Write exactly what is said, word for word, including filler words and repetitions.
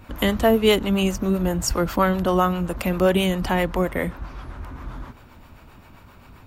Anti-Vietnamese movements were formed along the Cambodian-Thai border.